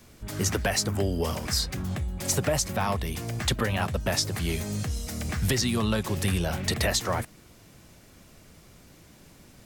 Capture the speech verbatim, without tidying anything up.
is the best of all worlds. It's the best of Audi to bring out the best of you. Visit your local dealer to test drive.